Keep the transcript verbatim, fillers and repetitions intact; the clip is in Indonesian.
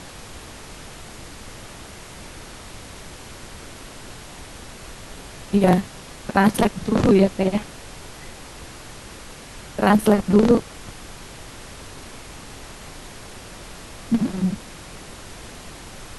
Iya, translate dulu ya Teh ya. Translate dulu. Hmm.